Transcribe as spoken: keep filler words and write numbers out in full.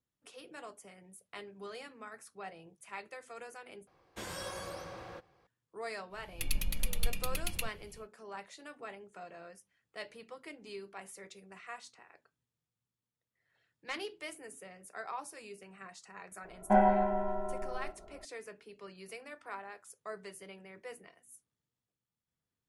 Kate Middleton's and William Marks' wedding tagged their photos on Instagram. Royal wedding. The photos went into a collection of wedding photos that people can view by searching the hashtag. Many businesses are also using hashtags on Instagram to collect pictures of people using their products or visiting their business.